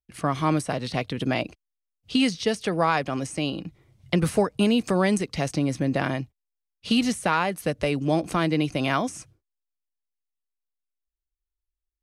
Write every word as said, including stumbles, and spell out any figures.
for a homicide detective to make. He has just arrived on the scene, and before any forensic testing has been done, he decides that they won't find anything else?